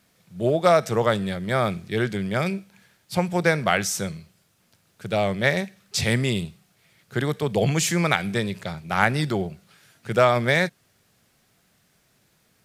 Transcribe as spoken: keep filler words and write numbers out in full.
뭐가 들어가 있냐면 예를 들면 선포된 말씀, 그 다음에 재미, 그리고 또 너무 쉬우면 안 되니까 난이도, 그 다음에